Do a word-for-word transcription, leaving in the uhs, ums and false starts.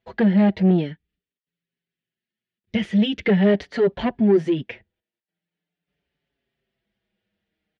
Gehört mir. Das Lied gehört zur Popmusik.